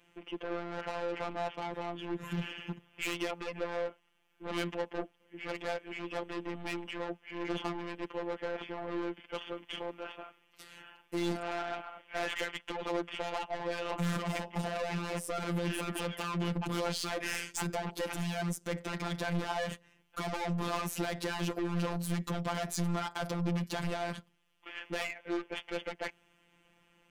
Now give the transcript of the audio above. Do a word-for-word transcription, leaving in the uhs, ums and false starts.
Kitara ma faranzu, Giga Bega, le même propos, j'ai gardé des mêmes jokes, j'ai semblé des provocations et des personnes qui sont de ça. Et est-ce que Victor doit être faire la envers? Ça veut dire septembre prochain, c'est ton quatrième spectacle en carrière. Comment on brasse la cage aujourd'hui comparativement à ton début de carrière? Ben, le spectacle